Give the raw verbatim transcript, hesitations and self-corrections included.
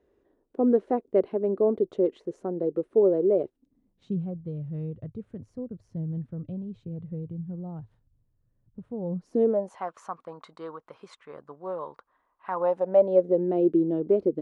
From the fact that, having gone to church the Sunday before they left, she had there heard a different sort of sermon from any she had heard in her life before. Sermons have something to do with the history of the world. However, many of them may be no better than